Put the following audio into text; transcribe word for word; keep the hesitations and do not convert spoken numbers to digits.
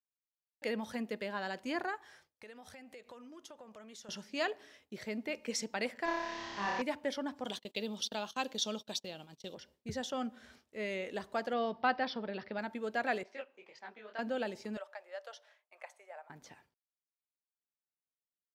Queremos gente pegada a la tierra, queremos gente con mucho compromiso social y gente que se parezca a aquellas personas por las que queremos trabajar, que son los castellano-manchegos. Y esas son eh, las cuatro patas sobre las que van a pivotar la elección y que están pivotando la elección de los candidatos en Castilla-La Mancha.